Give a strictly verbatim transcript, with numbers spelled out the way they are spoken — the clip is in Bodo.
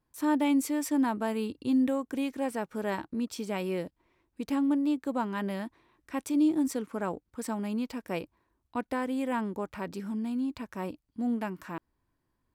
सादाइनसो सोनाबारि इन्ड' ग्रीक राजाफोरा मिथिजायो, बिथांमोननि गोबाङानो खाथिनि ओनसोलफोराव फोसावनायनि थाखाय अटारी रां गथा दिहुन्नायनि थाखाय मुंदांखा।